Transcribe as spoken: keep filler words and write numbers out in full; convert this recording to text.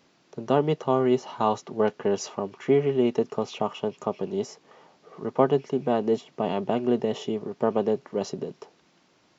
The dormitories housed workers from three related construction companies, reportedly managed by a Bangladeshi permanent resident.